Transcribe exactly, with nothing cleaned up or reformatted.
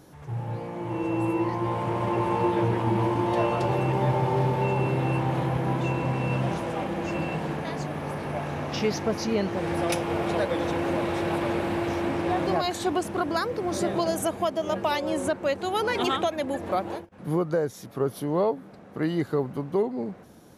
Чи з пацієнтами? Я думаю, що без проблем, тому що коли заходила пані, запитувала, ніхто не був проти. В Одесі працював, приїхав додому.